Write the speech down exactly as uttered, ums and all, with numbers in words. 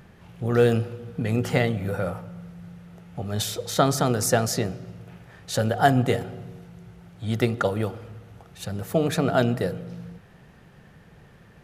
无论明天如何，我们深深的相信神的恩典一定够用，神的丰盛的恩典